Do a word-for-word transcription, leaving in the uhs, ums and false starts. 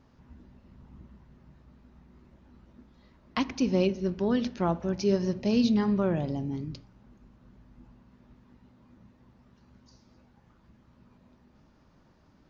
Activate the bold property of the page number element.